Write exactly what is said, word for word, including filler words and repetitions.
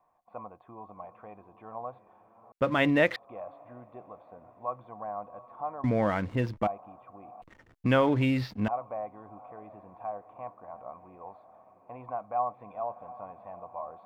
some of the tools of my trade as a journalist. But my next guest, Drew Ditlevson, lugs around a ton or more on his bike each week. No, he's not a bagger who carries his entire campground on wheels, and he's not balancing elephants on his handlebars.